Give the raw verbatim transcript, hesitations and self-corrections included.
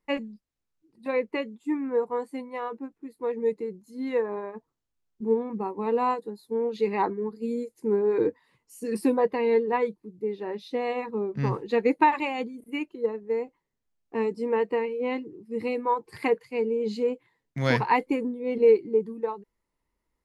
peut-être j'aurais peut-être dû me renseigner un peu plus. Moi, je m'étais dit, euh, bon, bah voilà, de toute façon, j'irai à mon rythme. euh, Ce, ce matériel-là, il coûte déjà cher. euh, Enfin, Hmm. j'avais pas réalisé qu'il y avait euh, du matériel vraiment très, très léger pour Ouais. atténuer les, les douleurs.